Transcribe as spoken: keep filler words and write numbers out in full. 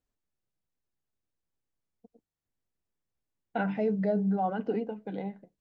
احي بجد، وعملتوا ايه طب في الاخر؟